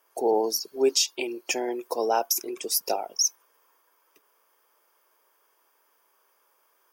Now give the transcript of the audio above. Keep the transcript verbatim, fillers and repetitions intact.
cores which in turn collapse into stars.